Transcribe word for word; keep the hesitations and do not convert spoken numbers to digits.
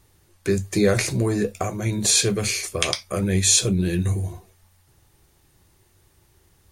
Bydd deall mwy am ein sefyllfa yn eu synnu nhw.